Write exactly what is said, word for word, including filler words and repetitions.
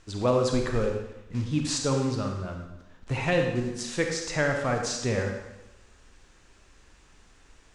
as well as we could, and heaped stones on them, the head with its fixed, terrified stare.